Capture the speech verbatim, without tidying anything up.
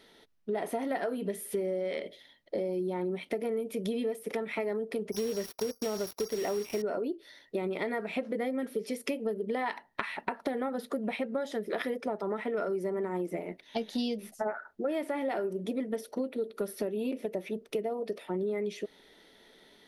لا سهلة قوي، بس آه، آه، يعني محتاجة ان انت تجيبي بس كام حاجة. ممكن تجيبي بسكوت، نوع بسكوت الاول حلو قوي. يعني انا بحب دايما في التشيز كيك بجيب لها أح اكتر نوع بسكوت بحبه، عشان في الاخر يطلع طعمها حلو قوي زي ما انا عايزة يعني. اكيد. ف... وهي سهلة قوي، بتجيبي البسكوت وتكسريه فتافيت كده وتطحنيه يعني شوية.